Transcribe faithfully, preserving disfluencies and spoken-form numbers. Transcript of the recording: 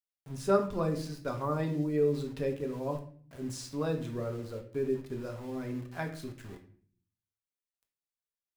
In some places, the hind wheels are taken off and sledge runners are fitted to the hind axle tree.